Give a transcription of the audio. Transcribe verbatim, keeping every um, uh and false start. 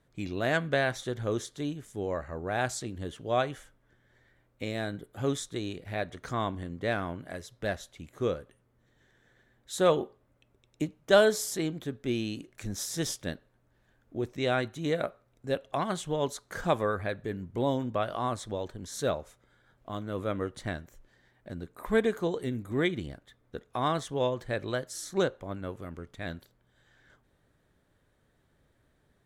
He lambasted Hosty for harassing his wife, and Hosty had to calm him down as best he could. So it does seem to be consistent with the idea that Oswald's cover had been blown by Oswald himself on November tenth, and the critical ingredient that Oswald had let slip on November tenth